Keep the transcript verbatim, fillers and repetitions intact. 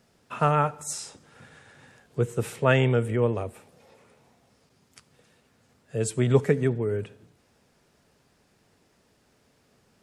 hearts with the flame of your love. As we look at your word,